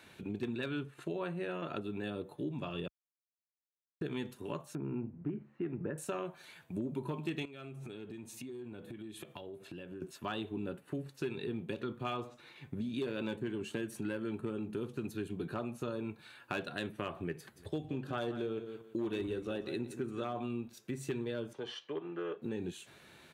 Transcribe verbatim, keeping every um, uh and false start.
Mit dem Level vorher, also in der Chrome-Variante, mir trotzdem ein bisschen besser. Wo bekommt ihr den ganzen äh, den Stil? Natürlich auf Level zweihundertfünfzehn im Battle Pass. Wie ihr natürlich am schnellsten leveln könnt, dürfte inzwischen bekannt sein. Halt einfach mit Truppenkeile oder ihr seid insgesamt ein bisschen mehr als eine Stunde, nee, nicht